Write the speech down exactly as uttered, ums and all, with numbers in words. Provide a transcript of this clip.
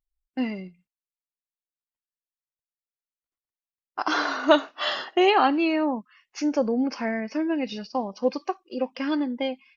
네. 에, 아니에요. 진짜 너무 잘 설명해 주셔서 저도 딱 이렇게 하는데